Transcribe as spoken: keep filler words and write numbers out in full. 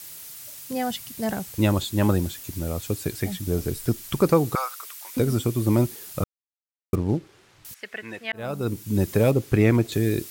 Нямаше кит на работа. Нямаш, няма да имаше кит на работа, защото всеки ще гледа себе. Тук това го казах като контекст, защото за мен първо не трябва, да, не трябва да приеме, че